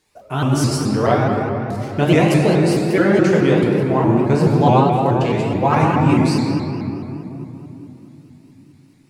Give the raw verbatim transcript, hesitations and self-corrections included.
Unsystem driver. Now the exploit is very trivial to perform because of log four K's wide use.